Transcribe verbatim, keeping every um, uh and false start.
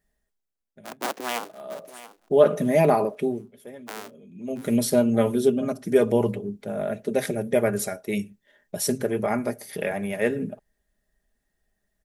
تمام. آه، في وقت ما يعلى على طول، فاهم. ممكن مثلا لو نزل منك تبيع برضه، انت انت داخل هتبيع بعد ساعتين، بس انت بيبقى عندك يعني علم.